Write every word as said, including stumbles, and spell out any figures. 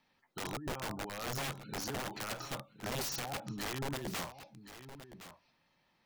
Rue Arboise, zéro quatre, huit cents Gréoux-les-Bains